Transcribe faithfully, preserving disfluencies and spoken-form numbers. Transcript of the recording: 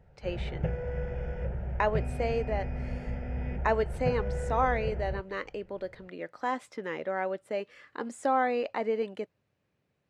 I would say that I would say I'm sorry that I'm not able to come to your class tonight, or I would say I'm sorry I didn't get